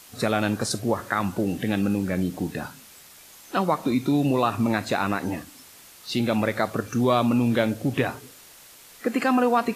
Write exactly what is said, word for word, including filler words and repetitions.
Jalanan ke sebuah kampung dengan menunggangi kuda. Nah, waktu itu Mullah mengajak anaknya, sehingga mereka berdua menunggang kuda. Ketika melewati